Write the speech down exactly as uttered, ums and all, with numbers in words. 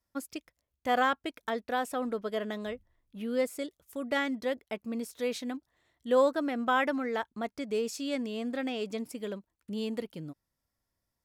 Diagnostic, തെറാപ്പിക് ultrasound ഉപകരണങ്ങൾ യുഎസിൽ food and drug അഡ്മിനിസ്ട്രേഷനും ലോകമെമ്പാടുമുള്ള മറ്റ് ദേശീയ നിയന്ത്രണ ഏജൻസികളും നിയന്ത്രിക്കുന്നു.